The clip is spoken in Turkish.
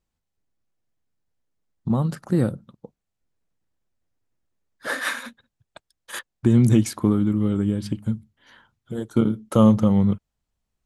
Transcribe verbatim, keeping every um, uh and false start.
Mantıklı ya. Benim de eksik olabilir bu arada gerçekten. Evet, evet. Tamam tamam onu.